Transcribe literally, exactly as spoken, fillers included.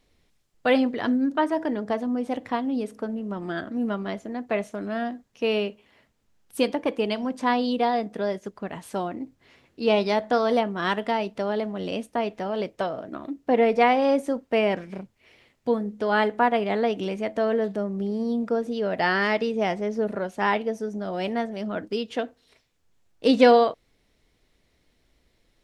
Por ejemplo, a mí me pasa con un caso muy cercano y es con mi mamá. Mi mamá es una persona que siento que tiene mucha ira dentro de su corazón y a ella todo le amarga y todo le molesta y todo le todo, ¿no? Pero ella es súper puntual para ir a la iglesia todos los domingos y orar y se hace sus rosarios, sus novenas, mejor dicho. Y yo